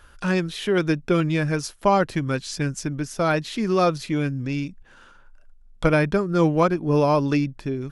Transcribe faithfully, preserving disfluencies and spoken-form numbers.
I am sure that Doña has far too much sense, and besides, she loves you and me. But I don't know what it will all lead to.